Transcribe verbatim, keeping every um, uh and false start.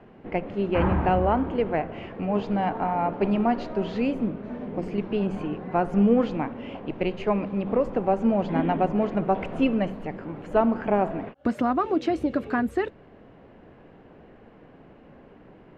Какие они талантливые, можно а, понимать, что жизнь после пенсии возможно, и причем не просто возможно, она возможна в активностях, в самых разных. По словам участников концерта,